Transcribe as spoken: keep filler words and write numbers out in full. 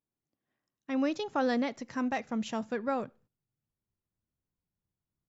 I'm waiting for Lanette to come back from Shelford Road